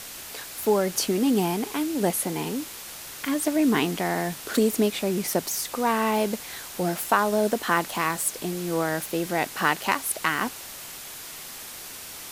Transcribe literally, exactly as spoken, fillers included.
for tuning in and listening. As a reminder, please make sure you subscribe or follow the podcast in your favorite podcast app.